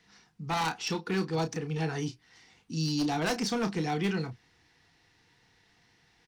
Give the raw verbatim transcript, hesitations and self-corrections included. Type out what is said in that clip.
va, yo creo que va a terminar ahí. Y la verdad que son los que le abrieron la